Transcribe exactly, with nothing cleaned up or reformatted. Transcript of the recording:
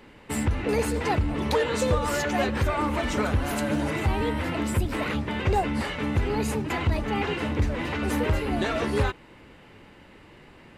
Listen to Went as far as that car would try. And zigzag. No, listen to my daddy. Listen to